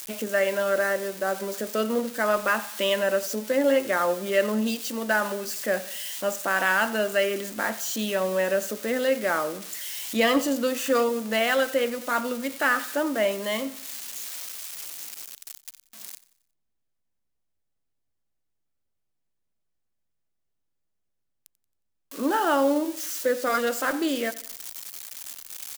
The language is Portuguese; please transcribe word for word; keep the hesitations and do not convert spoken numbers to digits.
Que daí no horário das músicas todo mundo ficava batendo, era super legal. Ia no ritmo da música nas paradas, aí eles batiam, era super legal. E antes do show dela teve o Pablo Vittar também, né? Não, o pessoal já sabia.